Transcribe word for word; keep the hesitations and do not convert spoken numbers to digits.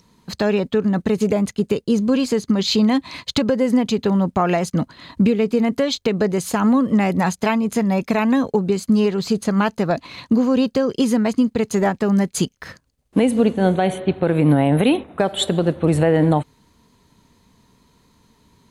Вторият тур на президентските избори с машина ще бъде значително по-лесно. Бюлетината ще бъде само на една страница на екрана, обясни Росица Матева, говорител и заместник-председател на ЦИК. На изборите на двадесет и първи ноември, когато ще бъде произведен нов